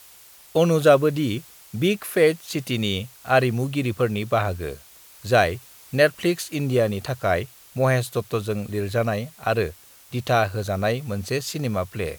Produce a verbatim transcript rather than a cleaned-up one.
अनुजआबोदि big fat सिटीनि आरिमुगिरिफोरनि बाहागो, जाय नेटफ्लिक्स इन्डियानि थाखाय महेश दत्तजों लिरजानाय आरो दिथा होजानाय मोनसे सिनेमा प्ले।